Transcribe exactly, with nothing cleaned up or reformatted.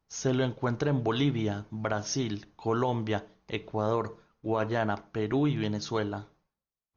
Se lo encuentra en Bolivia, Brasil, Colombia, Ecuador, Guayana, Perú y Venezuela.